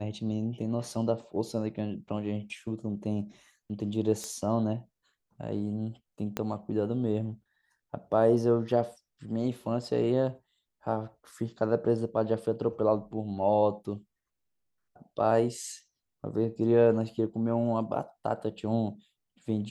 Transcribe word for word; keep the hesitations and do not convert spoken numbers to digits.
A gente nem não tem noção da força, né? Pra onde a gente chuta, não tem, não tem direção, né? Aí tem que tomar cuidado mesmo. Rapaz, eu já, minha infância aí, é- já fiz cada presepada, já fui atropelado por moto. Rapaz, uma vez eu queria, nós queríamos comer uma batata, tinha um, vendia